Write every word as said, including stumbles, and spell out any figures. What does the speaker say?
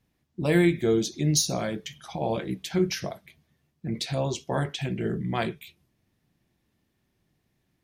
Larry goes inside to call a tow truck and tells bartender Mike